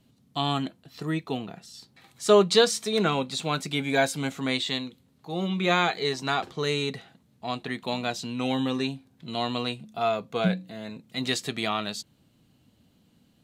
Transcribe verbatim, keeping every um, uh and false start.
on three congas. So just, you know, just wanted to give you guys some information. Cumbia is not played on three congas normally, normally, uh, but, and, and just to be honest,